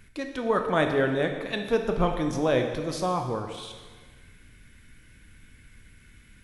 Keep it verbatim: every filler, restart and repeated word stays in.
Get to work, my dear Nick, and fit the pumpkin's leg to the sawhorse.